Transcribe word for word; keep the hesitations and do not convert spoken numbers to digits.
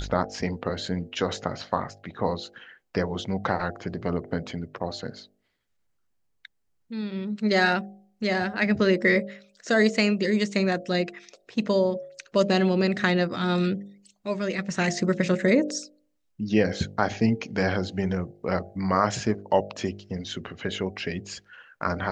that same person just as fast because there was no character development in the process. Hmm. Yeah. Yeah, I completely agree. So are you saying, are you just saying that like people, both men and women, kind of um overly emphasize superficial traits? Yes, I think there has been a, a massive uptick in superficial traits and